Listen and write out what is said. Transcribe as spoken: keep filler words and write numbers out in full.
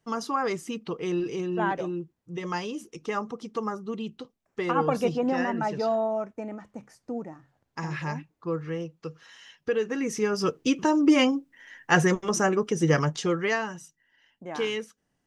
más suavecito. El, el, Claro. el de maíz queda un poquito más durito, Ah, pero porque sí, tiene queda una delicioso. mayor, tiene más textura. Ajá. Ajá, correcto. Pero es delicioso. Y también hacemos algo que se llama chorreadas, que Ya. es